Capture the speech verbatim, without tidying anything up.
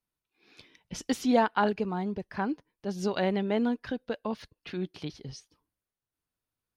Es ist ja allgemein bekannt, dass so eine Männergrippe oft tödlich ist.